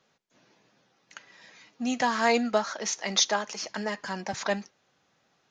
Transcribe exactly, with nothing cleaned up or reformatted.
Niederheimbach ist ein staatlich anerkannter Fremdwort.